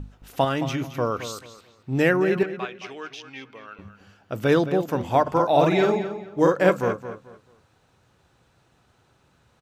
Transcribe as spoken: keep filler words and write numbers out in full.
Find You First, narrated by George Newbern. Available from Harper Audio, wherever